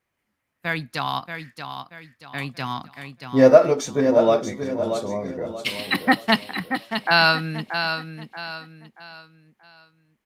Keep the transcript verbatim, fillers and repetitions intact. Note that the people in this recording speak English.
Very dark, very dark, very dark, very dark, very dark. Yeah, that looks a bit yeah, more like me because it wasn't so long ago. um, um, um, um, um.